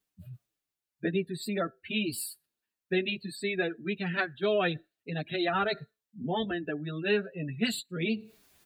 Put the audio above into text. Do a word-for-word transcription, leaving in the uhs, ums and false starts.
They need to see our peace. They need to see that we can have joy in a chaotic moment that we live in history,